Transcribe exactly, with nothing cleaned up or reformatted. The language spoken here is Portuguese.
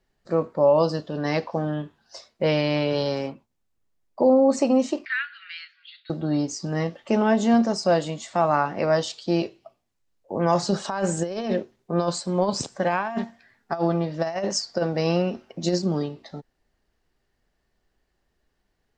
propósito, né? Com, é, com o significado de tudo isso, né? Porque não adianta só a gente falar. Eu acho que o nosso fazer, o nosso mostrar ao universo também diz muito.